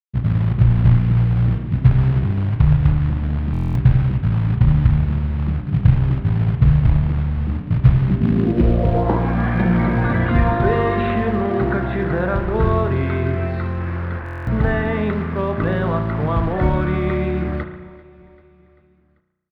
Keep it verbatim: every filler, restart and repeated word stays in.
Problemas com amores.